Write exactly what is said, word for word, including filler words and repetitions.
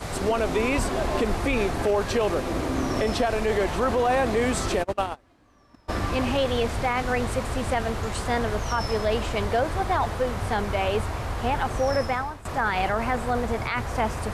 One of these can feed four children. In Chattanooga, Drew Balea, News Channel nine. In Haiti, a staggering sixty-seven percent of the population goes without food some days, can't afford a balanced diet, or has limited access to